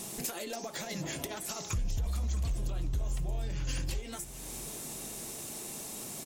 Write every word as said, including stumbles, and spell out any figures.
Teil, aber keinen, der es hat. Doch komm schon, passen rein, Girls Boy, den hast